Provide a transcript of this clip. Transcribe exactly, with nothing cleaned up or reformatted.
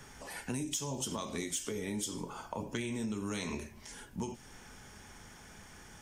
And he talks about the experience of, of being in the ring. But